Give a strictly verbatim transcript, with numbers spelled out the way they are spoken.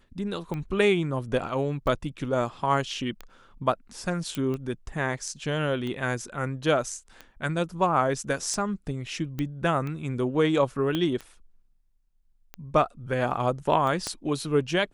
did not complain of their own particular hardship, but censured the tax generally as unjust, and advised that something should be done in the way of relief. But their advice was rejected